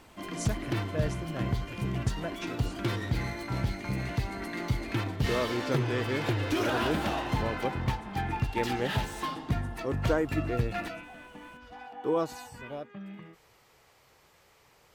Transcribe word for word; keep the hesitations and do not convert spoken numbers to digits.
The second bears the name of the intellectuals. तो अभी चलते हैं वहाँ पर गेम में और चाय पीते हैं। तो आज रात